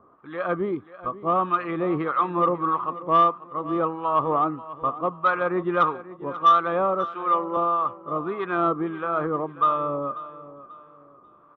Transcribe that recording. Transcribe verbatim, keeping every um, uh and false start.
لأبيه، فقام إليه عمر بن الخطاب رضي الله عنه فقبل رجله وقال: يا رسول الله، رضينا بالله ربا